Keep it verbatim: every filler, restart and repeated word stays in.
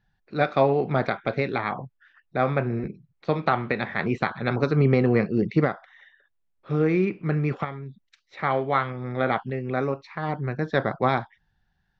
แล้วเขามาจากประเทศลาวแล้วมันส้มตำเป็นอาหารอีสานนะมันก็จะมีเมนูอย่างอื่นที่แบบเฮ้ยมันมีความชาววังระดับหนึ่งแล้วรสชาติมันก็จะแบบว่า